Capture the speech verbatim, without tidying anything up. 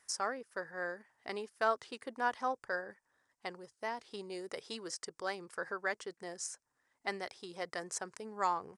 sorry for her, and he felt he could not help her, and with that he knew that he was to blame for her wretchedness, and that he had done something wrong.